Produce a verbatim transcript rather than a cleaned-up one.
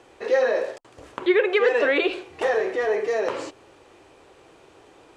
Get it. You're gonna give get it three? Get it, get it, get it.